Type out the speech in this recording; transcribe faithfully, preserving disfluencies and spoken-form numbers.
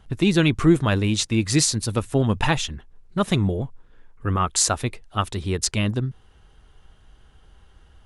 If these only prove, my liege, the existence of a former passion, nothing more, remarked Suffolk after he had scanned them.